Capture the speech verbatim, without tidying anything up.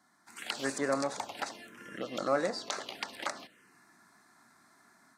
Retiramos los manuales.